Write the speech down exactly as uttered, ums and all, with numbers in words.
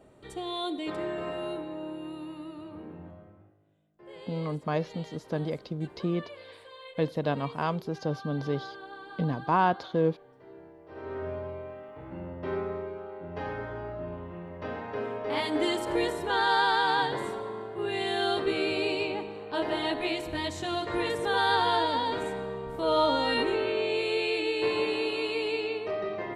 Und meistens ist dann die Aktivität, weil es ja dann auch abends ist, dass man sich in einer Bar trifft. And this Christmas will be a very special Christmas for me.